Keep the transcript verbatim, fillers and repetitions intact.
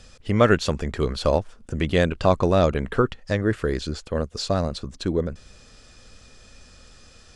He muttered something to himself, then began to talk aloud in curt, angry phrases thrown at the silence of the two women.